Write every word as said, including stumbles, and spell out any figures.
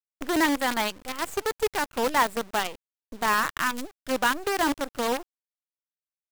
गोनां जानाय गासिबो टिकाखौ लाजोबबाय। दा आं गोबां बेरामफोरखौ